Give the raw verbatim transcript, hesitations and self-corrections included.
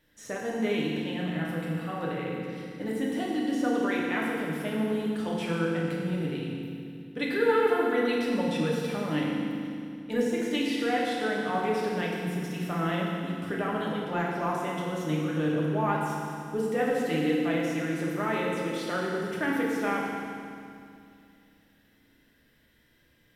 seven-day Pan-African holiday, and it's intended to celebrate African family, culture, and community. But it grew out of a really tumultuous time. In a six-day stretch during August of nineteen sixty-five, the predominantly black Los Angeles neighborhood of Watts was devastated by a series of riots which started with a traffic stop